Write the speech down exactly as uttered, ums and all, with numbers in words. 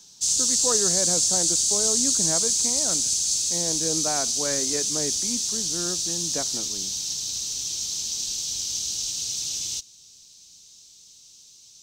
For before your head has time to spoil, you can have it canned. And in that way, it may be preserved indefinitely.